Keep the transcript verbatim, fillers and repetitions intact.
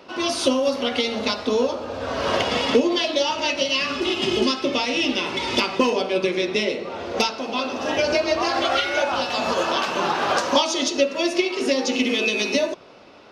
Pessoas, para quem não catou, o melhor vai ganhar uma tubaína. Tá boa, meu D V D? Tá tomando o meu D V D pra quem tá filha da puta. Ó, gente, depois quem quiser adquirir meu D V D, eu